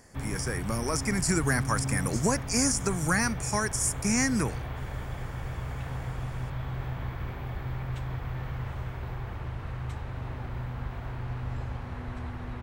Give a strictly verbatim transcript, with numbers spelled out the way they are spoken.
P S A. Well, let's get into the Rampart scandal. What is the Rampart scandal?